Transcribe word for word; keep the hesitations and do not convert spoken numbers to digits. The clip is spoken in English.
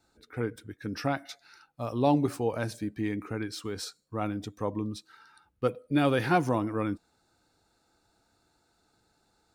credit to be contract uh, long before S V B and Credit Suisse ran into problems. But now they have run, run into